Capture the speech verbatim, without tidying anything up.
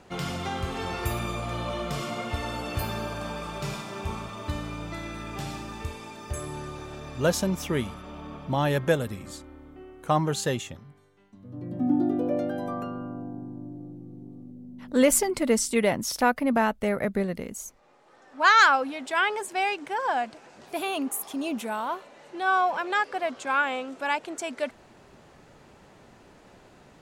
Lesson three, My Abilities. Conversation. Listen to the students talking about their abilities. Wow, your drawing is very good. Thanks. Can you draw? No, I'm not good at drawing, but I can take good